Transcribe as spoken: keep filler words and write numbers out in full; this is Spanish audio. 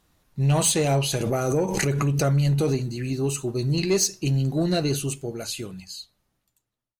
No se ha observado reclutamiento de individuos juveniles en ninguna de sus poblaciones.